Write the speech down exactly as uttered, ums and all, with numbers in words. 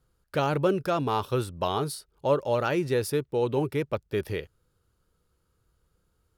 Carbon کا ماخذ بانس اور اوارئی جیسے پودوں کے پتے تھے۔